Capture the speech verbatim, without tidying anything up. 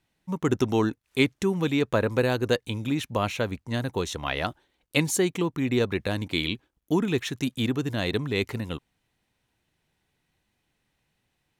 താരതമ്യപ്പെടുത്തുമ്പോൾ ഏറ്റവും വലിയ പരമ്പരാഗത ഇംഗ്ലീഷ് ഭാഷാ വിജ്ഞാനകോശമായ എൻസൈക്ലോപീഡിയ ബ്രിട്ടാനിക്കയിൽ ഒരു ലക്ഷത്തി ഇരുപതിനായിരം ലേഖനങ്ങളുണ്ട്.